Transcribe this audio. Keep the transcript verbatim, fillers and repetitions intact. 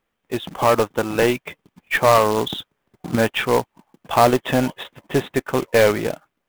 is part of the Lake Charles Metropolitan Statistical Area.